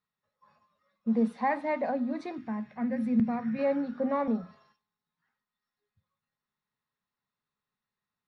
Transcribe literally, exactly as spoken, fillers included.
This has had a huge impact on the Zimbabwean economy.